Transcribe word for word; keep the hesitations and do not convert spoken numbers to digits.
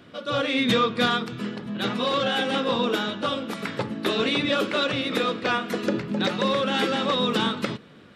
Toribio Can, enamora la bola, Toribio, Toribio Can, enamora la bola.